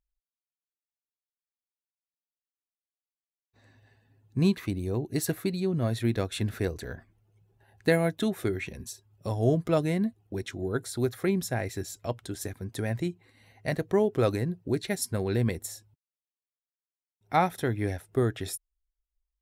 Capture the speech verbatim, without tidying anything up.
Neat Video is a video noise reduction filter. There are two versions, a Home plugin which works with frame sizes up to seven twenty and a Pro plugin which has no limits. After you have purchased